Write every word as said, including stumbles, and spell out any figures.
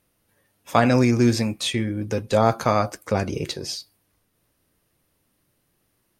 Finally losing to the Dhaka Gladiators.